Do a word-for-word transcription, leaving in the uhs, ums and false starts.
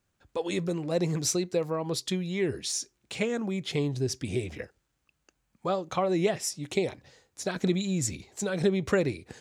but we have been letting him sleep there for almost two years. Can we change this behavior? Well, Carly, yes, you can. It's not going to be easy. It's not going to be pretty,